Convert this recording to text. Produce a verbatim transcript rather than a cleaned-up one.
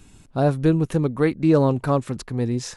I have been with him a great deal on conference committees.